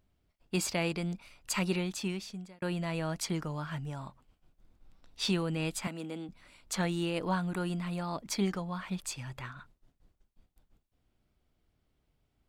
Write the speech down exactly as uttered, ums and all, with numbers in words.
이스라엘은 자기를 지으신 자로 인하여 즐거워하며 시온의 자민은 저희의 왕으로 인하여 즐거워할지어다.